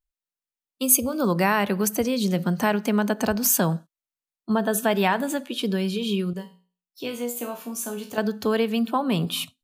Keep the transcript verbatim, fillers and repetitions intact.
Em segundo lugar, eu gostaria de levantar o tema da tradução, uma das variadas aptidões de Gilda, que exerceu a função de tradutora eventualmente,